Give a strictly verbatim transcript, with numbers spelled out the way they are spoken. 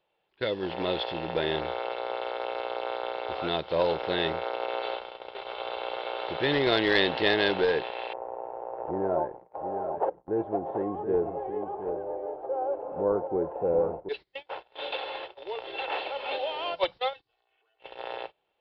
Covers most of the band, if not the whole thing, depending on your antenna. But you know, you know this one seems to, seems to work with. Uh,